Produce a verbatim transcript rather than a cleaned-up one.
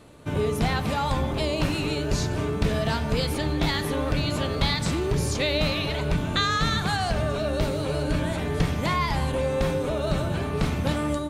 is half your age, but I'm guessing that's the reason that you strayed. I heard that, oh, but